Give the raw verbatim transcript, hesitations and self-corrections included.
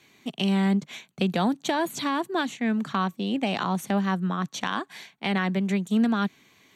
And they don't just have mushroom coffee. They also have matcha. And I've been drinking the matcha